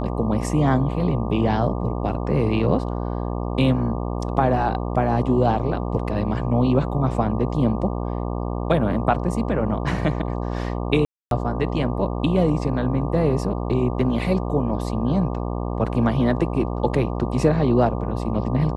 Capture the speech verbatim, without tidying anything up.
pues como ese ángel enviado por parte de Dios eh, para, para ayudarla, porque además no ibas con afán de tiempo. Bueno, en parte sí, pero no. eh, afán de tiempo, y adicionalmente a eso eh, tenías el conocimiento, porque imagínate que, ok, tú quisieras ayudar, pero si no tienes el